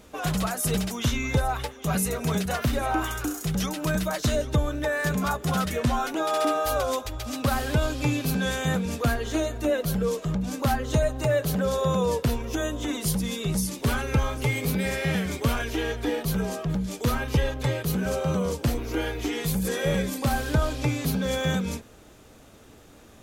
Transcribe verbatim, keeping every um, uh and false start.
Passez bougia, passez moi tapia. Jou moi fâché ton ma point bien mono. M'bal languine, m'bal jeter de l'eau, m'bal jeter de l'eau pour me joindre justice. M'bal languine, m'bal jeter de l'eau, m'bal jeter de l'eau pour me joindre justice.